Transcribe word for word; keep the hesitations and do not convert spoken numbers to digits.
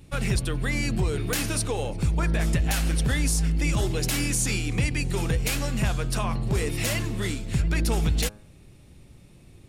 But history would raise the score. Way back to Athens, Greece, the old West D C. Maybe go to England, have a talk with Henry. Beethoven.